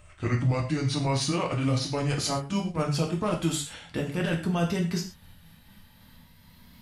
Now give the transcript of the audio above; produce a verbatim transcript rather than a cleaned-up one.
Kadar kematian semasa adalah sebanyak satu perpuluhan satu peratus dan kadar kematian kes...